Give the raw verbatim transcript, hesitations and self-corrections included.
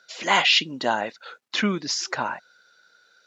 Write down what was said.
flashing dive through the sky.